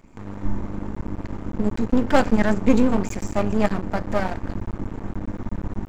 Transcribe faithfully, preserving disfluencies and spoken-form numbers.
Мы тут никак не разберемся с Олегом подарком.